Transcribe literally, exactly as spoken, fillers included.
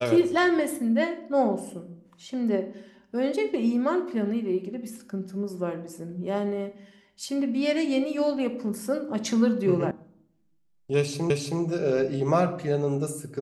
Evet. Kilitlenmesinde ne olsun? Şimdi öncelikle imar planı ile ilgili bir sıkıntımız var bizim. Yani şimdi bir yere yeni yol yapılsın, açılır Hı diyorlar. hı. Ya şimdi, şimdi e, imar planında